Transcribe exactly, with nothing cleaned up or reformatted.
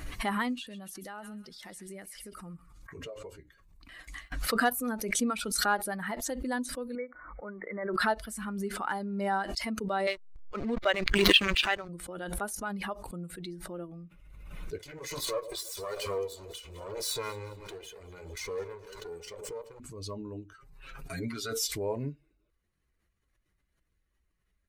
Herr Hein, schön, dass Sie da sind. Ich heiße Sie herzlich willkommen. Guten Tag, Frau Fink. Vor kurzem hat der Klimaschutzrat seine Halbzeitbilanz vorgelegt und in der Lokalpresse haben Sie vor allem mehr Tempo bei und Mut bei den politischen Entscheidungen gefordert. Was waren die Hauptgründe für diese Forderungen? Der Klimaschutzrat ist zweitausendneunzehn durch eine Entscheidung der Stadtverordnetenversammlung eingesetzt worden.